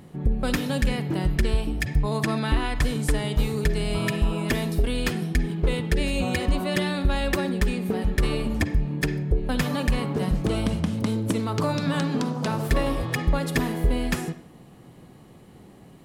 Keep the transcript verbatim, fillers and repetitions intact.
When you don't get that day, over my heart inside you day, rent free, baby, a different vibe when you give a day. When you don't get that day, intima come and move cafe, watch my face.